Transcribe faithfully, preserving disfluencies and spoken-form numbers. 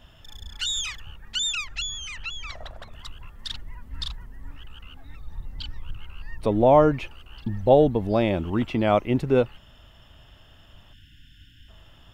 It's a large bulb of land reaching out into the